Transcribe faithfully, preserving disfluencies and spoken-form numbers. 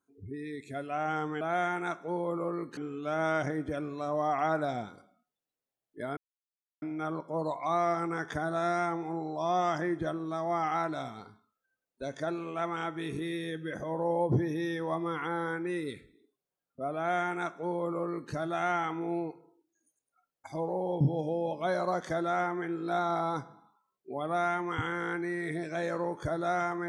في كلام لا نقول الله جل وعلا، لأن القرآن كلام الله جل وعلا تكلم به بحروفه ومعانيه، فلا نقول الكلام حروفه غير كلام الله ولا معانيه غير كلام